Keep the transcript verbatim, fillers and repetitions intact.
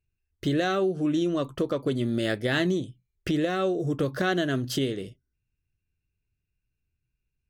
Pilau hulimwa kutoka kwenye mmea gani? Pilau hutokana na mchele.